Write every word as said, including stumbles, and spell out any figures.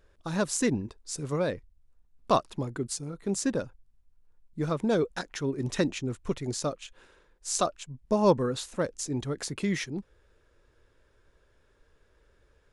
I have sinned, c'est vrai. But, my good sir, consider. You have no actual intention of putting such, such barbarous threats into execution.